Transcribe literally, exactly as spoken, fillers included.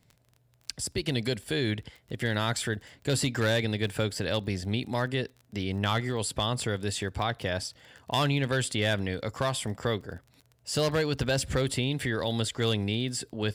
Speaking of good food, if you're in Oxford, go see Greg and the good folks at L B's Meat Market, the inaugural sponsor of this year's podcast, on University Avenue, across from Kroger. Celebrate with the best protein for your Ole Miss grilling needs with